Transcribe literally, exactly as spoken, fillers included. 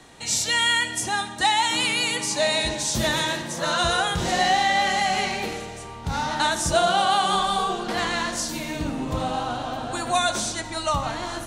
Ancient of days, ancient of days, our soul as you are. We worship you, Lord.